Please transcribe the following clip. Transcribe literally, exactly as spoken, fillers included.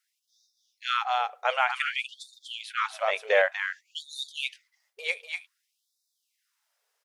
Uh, I'm not kidding. He's about to make there. You, you